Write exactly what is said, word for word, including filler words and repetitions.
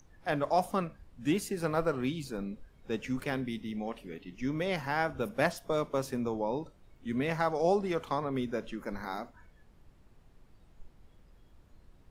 And often this is another reason that you can be demotivated. You may have the best purpose in the world, you may have all the autonomy that you can have,